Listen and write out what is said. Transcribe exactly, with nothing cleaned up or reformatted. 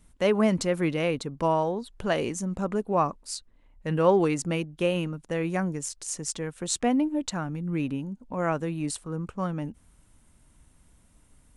They went every day to balls, plays, and public walks, and always made game of their youngest sister for spending her time in reading or other useful employment.